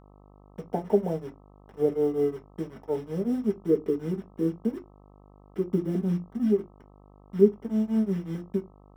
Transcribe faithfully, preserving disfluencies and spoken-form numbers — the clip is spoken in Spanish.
Está como en cinco mil, siete mil pesos, que se llaman tuyos. No está en ese